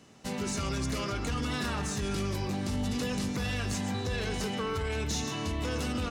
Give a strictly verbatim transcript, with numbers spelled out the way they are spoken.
The sun is gonna come out soon. There's a fence, there's a bridge, there's an